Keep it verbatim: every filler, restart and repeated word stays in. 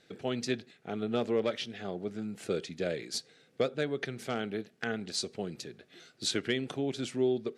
appointed and another election held within thirty days. But they were confounded and disappointed. The Supreme Court has ruled that